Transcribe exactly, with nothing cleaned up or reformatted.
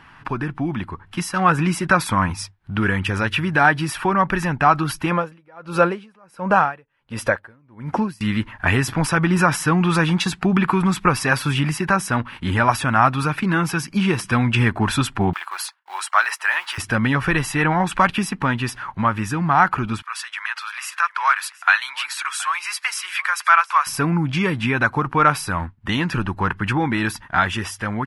Poder Público, que são as licitações. Durante as atividades, foram apresentados temas ligados à legislação da área, destacando, inclusive, a responsabilização dos agentes públicos nos processos de licitação e relacionados a finanças e gestão de recursos públicos. Os palestrantes também ofereceram aos participantes uma visão macro dos procedimentos licitatórios, além de instruções específicas para a atuação no dia a dia da corporação. Dentro do Corpo de Bombeiros, a gestão